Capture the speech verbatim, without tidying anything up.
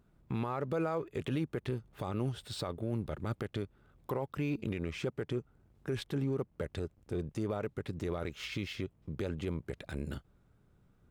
Marble آو Italy پٮ۪ٹھٕ، فانوس تہٕ ساگون برما پٮ۪ٹھٕ، کراکری انڈونیشیا پٮ۪ٹھٕ، کرسٹل یورپ پٮ۪ٹھٕ تہٕ دیوارٕ پٮ۪ٹھٕ دیوارٕکۍ شیشہِ بیلجیم پٮ۪ٹھٕ اننہٕ۔